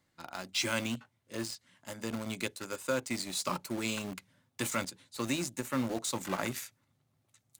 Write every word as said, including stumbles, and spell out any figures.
uh, journey is. And then when you get to the thirties, you start weighing different. So these different walks of life